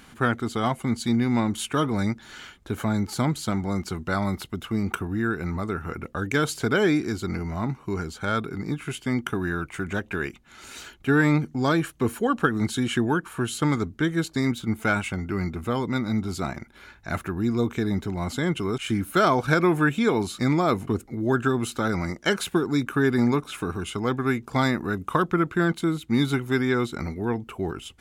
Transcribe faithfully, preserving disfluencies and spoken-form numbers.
practice, I often see new moms struggling to find some semblance of balance between career and motherhood. Our guest today is a new mom who has had an interesting career trajectory. During life before pregnancy, she worked for some of the biggest names in fashion doing development and design. After relocating to Los Angeles, she fell head over heels in love with wardrobe styling, expertly creating looks for her celebrity client red carpet appearances, music videos, and world tours.